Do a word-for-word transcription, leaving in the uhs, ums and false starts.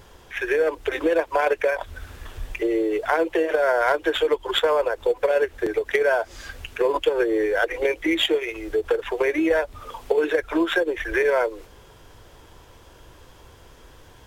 Se llevan primeras marcas que antes era antes solo cruzaban a comprar este lo que era productos de alimenticios y de perfumería, hoy ya cruzan y se llevan